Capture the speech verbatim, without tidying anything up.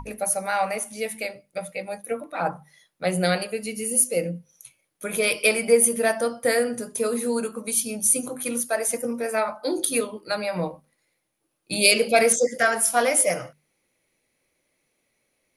ele passou mal, nesse dia eu fiquei, eu fiquei muito preocupada, mas não a nível de desespero. Porque ele desidratou tanto que eu juro que o bichinho de cinco quilos parecia que não pesava um quilo na minha mão. E ele parecia que estava desfalecendo.